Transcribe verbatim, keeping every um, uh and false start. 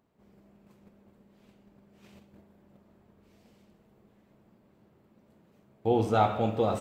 Vou usar a pontuação